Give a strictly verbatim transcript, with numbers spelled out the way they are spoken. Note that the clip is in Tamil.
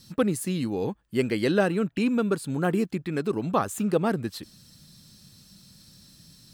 கம்பெனி சிஇஓ எங்க எல்லாரையும் டீம் மெம்பர்ஸ் முன்னாடியே திட்டினது ரொம்ப அசிங்கமா இருந்துச்சு.